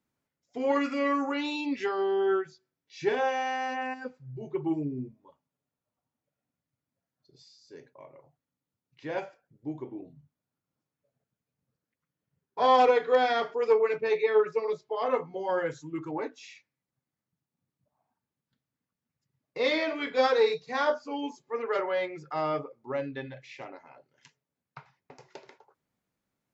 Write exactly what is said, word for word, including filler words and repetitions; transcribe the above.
For the Rangers, Jeff Beukeboom. It's a sick auto. Jeff Beukeboom. Autograph for the Winnipeg, Arizona spot of Morris Lukowicz. And we've got a capsules for the Red Wings of Brendan Shanahan.